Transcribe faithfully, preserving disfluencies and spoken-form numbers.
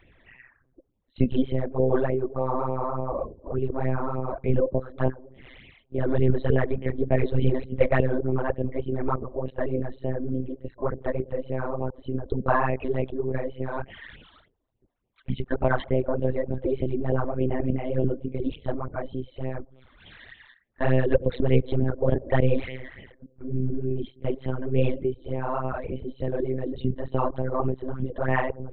Sykiseen puolella, joka oli vajaa elukohta. Ja me olime sellega ikkagi päris usinasti tegelenud, ma mäletan, käisime magakoos Tallinnas mingites korterites ja vaatasime tube kellegi juures ja niisugune paras teekond oli, et noh, teise linna elama minemine ei olnud kõige lihtsam, aga siis äh, lõpuks me leidsime korteri, mis täitsa meeldis ja, ja siis seal oli veel süntesaator, aga ma mõtlesin, et on nii tore, et